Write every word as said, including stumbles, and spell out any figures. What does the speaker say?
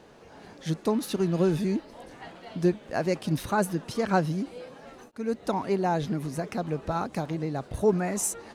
Je tombe sur une revue de, avec une phrase de Pierre Rabhi, que le temps et l'âge ne vous accablent pas, car il est la promesse